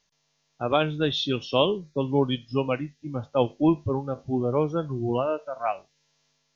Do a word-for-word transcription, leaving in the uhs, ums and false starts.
Abans d'eixir el sol, tot l'horitzó marítim està ocult per una poderosa nuvolada terral.